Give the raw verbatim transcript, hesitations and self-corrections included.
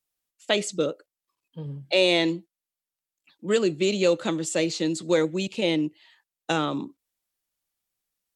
Facebook mm-hmm. and really video conversations where we can um,